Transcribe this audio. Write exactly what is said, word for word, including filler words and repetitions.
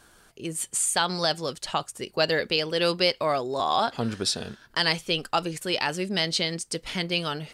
is some level of toxic, whether it be a little bit or a lot. one hundred percent. And I think, obviously, as we've mentioned, depending on